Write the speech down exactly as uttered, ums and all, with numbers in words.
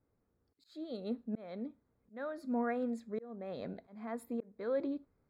She, Min, knows Moraine's real name and has the ability